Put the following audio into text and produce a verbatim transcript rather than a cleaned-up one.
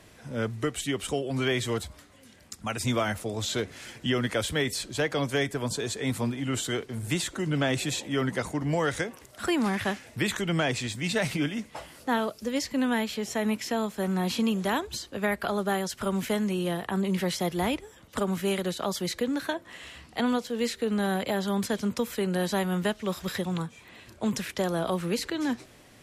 uh, Bubs die op school onderwezen wordt. Maar dat is niet waar volgens uh, Ionica Smeets. Zij kan het weten, want ze is een van de illustre wiskundemeisjes. Ionica, goedemorgen. Goedemorgen. Wiskundemeisjes, wie zijn jullie? Nou, de wiskundemeisjes zijn ikzelf en uh, Janine Daams. We werken allebei als promovendi uh, aan de Universiteit Leiden. Promoveren dus als wiskundige. En omdat we wiskunde ja, zo ontzettend tof vinden, zijn we een weblog begonnen om te vertellen over wiskunde.